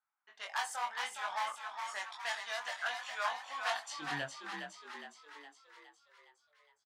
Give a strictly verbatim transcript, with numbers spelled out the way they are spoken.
été assemblés durant cette période incluant convertibles.